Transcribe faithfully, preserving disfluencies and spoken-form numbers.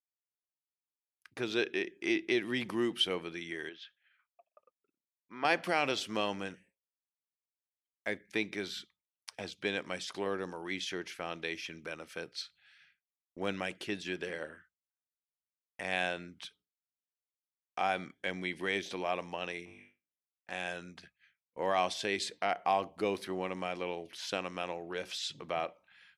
because it, it it regroups over the years. My proudest moment, I think, is has been at my Scleroderma Research Foundation benefits when my kids are there, and I'm and we've raised a lot of money, and or I'll say I'll go through one of my little sentimental riffs about